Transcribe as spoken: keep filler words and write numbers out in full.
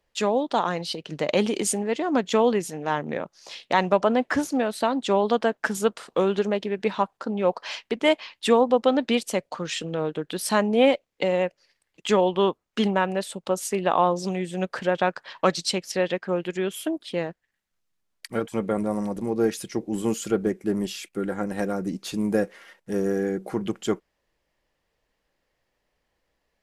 Joel da aynı şekilde. Ellie izin veriyor ama Joel izin vermiyor. Yani babana kızmıyorsan Joel'da da kızıp öldürme gibi bir hakkın yok. Bir de Joel babanı bir tek kurşunla öldürdü. Sen niye e, Joel'u bilmem ne sopasıyla ağzını yüzünü kırarak acı çektirerek öldürüyorsun ki? Evet, onu ben de anlamadım. O da işte çok uzun süre beklemiş. Böyle hani herhalde içinde e, kurdukça